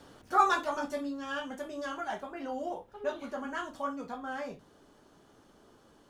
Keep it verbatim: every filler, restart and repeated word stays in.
ก็มันกำลังจะมีงานมันจะมีงานเมื่อไหร่ก็ไม่รู้แล้วคุณจะมานั่งทนอยู่ทำไม